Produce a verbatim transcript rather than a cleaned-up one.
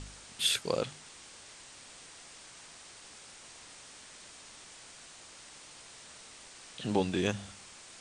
Squad. Bom dia.